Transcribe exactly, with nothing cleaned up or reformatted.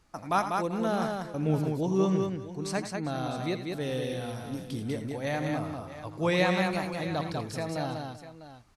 Tặng bác cuốn uh, Mùi Mùi Cố Hương, cuốn sách mà viết về uh, những kỷ niệm của em ở, ở quê em, anh, anh, anh đọc thử xem là